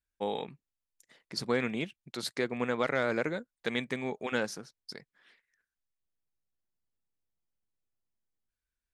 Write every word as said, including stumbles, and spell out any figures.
o que se pueden unir, entonces queda como una barra larga. También tengo una de esas, sí.